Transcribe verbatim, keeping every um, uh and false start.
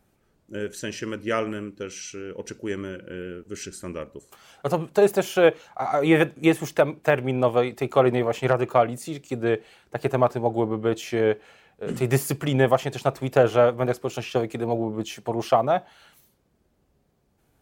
w sensie medialnym też oczekujemy wyższych standardów. No to, to jest też, jest już ten termin nowej, tej kolejnej właśnie Rady Koalicji, kiedy takie tematy mogłyby być, tej dyscypliny właśnie też na Twitterze, w mediach społecznościowych, kiedy mogłyby być poruszane?